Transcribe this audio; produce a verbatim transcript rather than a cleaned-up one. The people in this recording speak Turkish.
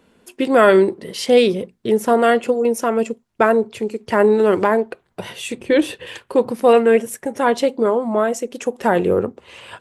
Bilmiyorum şey insanlar çoğu insan ve çok ben çünkü kendimden örnek- ben şükür koku falan öyle sıkıntılar çekmiyorum ama maalesef ki çok terliyorum.